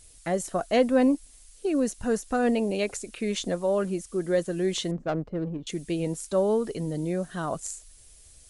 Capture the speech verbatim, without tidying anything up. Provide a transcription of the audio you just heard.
As for Edwin, he was postponing the execution of all his good resolutions until he should be installed in the new house.